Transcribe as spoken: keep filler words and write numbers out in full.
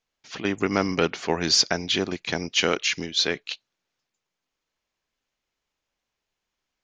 Fliegl remembered for his Anglican church music.